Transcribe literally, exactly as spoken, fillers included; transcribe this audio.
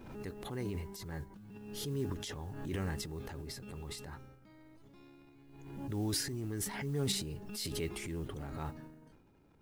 늑퍼내긴 했지만 힘이 붙여 일어나지 못하고 있었던 것이다. 노 스님은 살며시 지게 뒤로 돌아가